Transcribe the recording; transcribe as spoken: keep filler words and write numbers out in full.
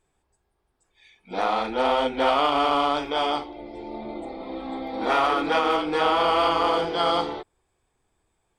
Na na na na. Na na na na.